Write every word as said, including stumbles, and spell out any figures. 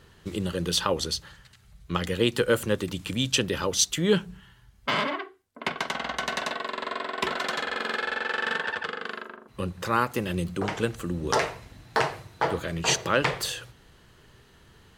im Inneren des Hauses. Margarete öffnete die quietschende Haustür. Und trat in einen dunklen Flur. Durch einen Spalt